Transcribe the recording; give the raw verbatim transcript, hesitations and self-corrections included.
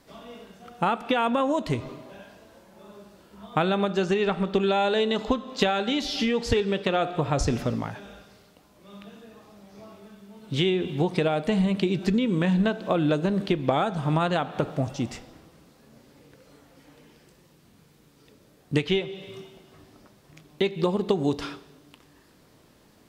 आपके आबा वो थे। अल्लामा जज़री रहमतुल्लाह अलैह ने ख़ुद चालीस शयूख से इल्म क़िराअत को हासिल फरमाया। ये वो क़िराअतें हैं कि इतनी मेहनत और लगन के बाद हमारे आप तक पहुँची थी। देखिए, एक दौर तो वो था